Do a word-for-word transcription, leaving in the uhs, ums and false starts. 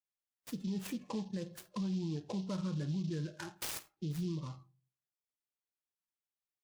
C'est une suite complète en ligne comparable à Google Apps et Zimbra.